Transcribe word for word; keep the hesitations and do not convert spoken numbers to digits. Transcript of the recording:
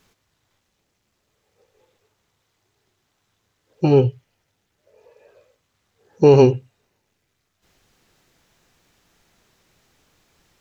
हुँ। हुँ, हुँ।